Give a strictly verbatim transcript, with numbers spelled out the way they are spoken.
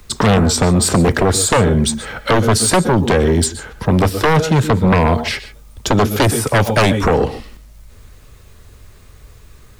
grandson Sir Nicholas Soames over several days from the thirtieth of March to the fifth of April.